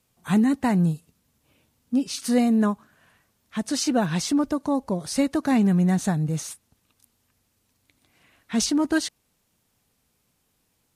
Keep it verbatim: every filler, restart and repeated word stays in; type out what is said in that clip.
あなたにに出演の初芝橋本高校生徒会の皆さんです。橋本市